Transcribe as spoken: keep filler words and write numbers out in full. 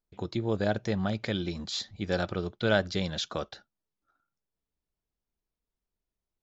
ejecutivo de arte Michael Lynch y de la productora Jane Scott.